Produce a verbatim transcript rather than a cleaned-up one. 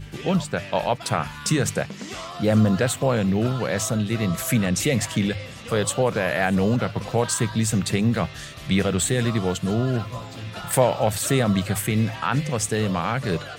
onsdag og optager tirsdag, jamen der tror jeg, Novo er sådan lidt en finansieringskilde. For jeg tror, der er nogen, der på kort sigt ligesom tænker, vi reducerer lidt i vores Novo, for at se, om vi kan finde andre steder i markedet,